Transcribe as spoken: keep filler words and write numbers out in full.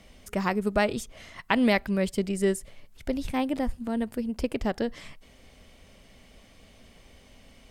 Gehagel, wobei ich anmerken möchte, dieses, ich bin nicht reingelassen worden, obwohl ich ein Ticket hatte.